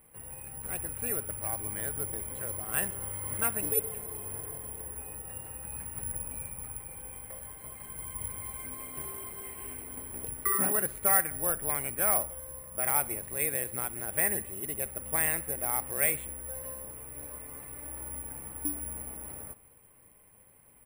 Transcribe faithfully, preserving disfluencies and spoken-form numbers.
I can see what the problem is with this turbine. Nothing we... I would have started work long ago, but obviously there's not enough energy to get the plant into operation.